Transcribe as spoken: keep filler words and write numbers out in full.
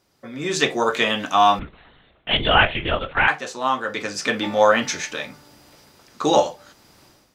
music working, um, and you'll actually be able to practice longer because it's going to be more interesting. Cool.